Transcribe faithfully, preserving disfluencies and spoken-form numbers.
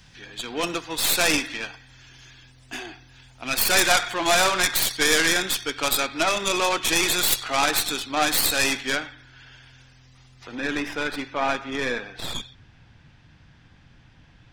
He's a wonderful Saviour. And I say that from my own experience because I've known the Lord Jesus Christ as my Saviour for nearly thirty-five years.